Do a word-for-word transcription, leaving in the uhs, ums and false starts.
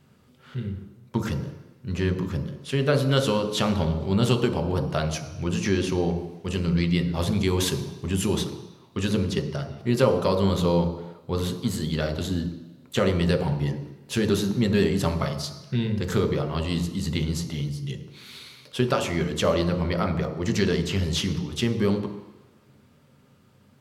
嗯，不可能，你觉得不可能？所以，但是那时候相同，我那时候对跑步很单纯，我就觉得说，我就努力练，老师你给我什么，我就做什么，我就这么简单。因为在我高中的时候，我是一直以来都是教练没在旁边，所以都是面对着一张白纸的课表，然后就一直一直练，一直练，一直练。所以大学有了教练在旁边按表，我就觉得已经很幸福了。今天不用